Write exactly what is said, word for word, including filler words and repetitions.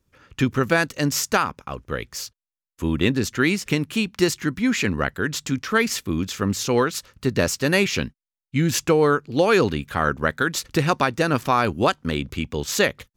to prevent and stop outbreaks. Food industries can keep distribution records to trace foods from source to destination. Use store loyalty card records to help identify what made people sick.